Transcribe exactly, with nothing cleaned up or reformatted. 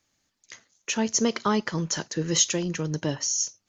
Try to make eye contact with a stranger on the bus.